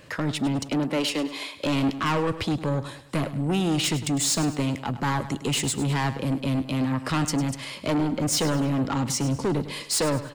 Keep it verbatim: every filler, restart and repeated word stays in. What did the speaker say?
encouragement, innovation in our people, that we should do something about the issues we have in, in, in our continent, and, and Sierra Leone obviously included. So